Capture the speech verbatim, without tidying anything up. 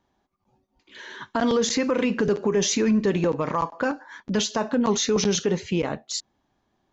En la seva rica decoració interior barroca destaquen els seus esgrafiats.